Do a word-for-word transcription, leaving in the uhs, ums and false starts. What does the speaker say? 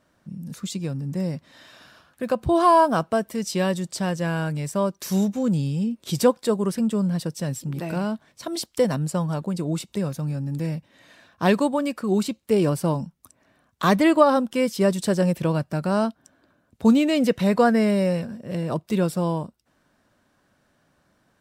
소식이었는데, 그러니까 포항 아파트 지하주차장에서 두 분이 기적적으로 생존하셨지 않습니까? 네. 삼십 대 남성하고 이제 오십 대 여성이었는데, 알고 보니 그 오십 대 여성, 아들과 함께 지하주차장에 들어갔다가 본인은 이제 배관에 엎드려서